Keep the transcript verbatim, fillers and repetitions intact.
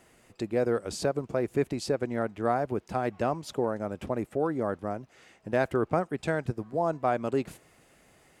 Together a seven-play fifty-seven-yard drive with Ty Dumb scoring on a twenty-four-yard run. And after a punt return to the one by Malik